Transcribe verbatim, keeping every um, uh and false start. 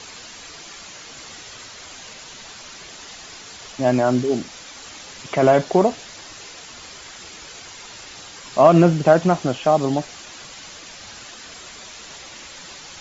يعني عندهم كلاعب كوره. اه الناس بتاعتنا احنا الشعب المصري.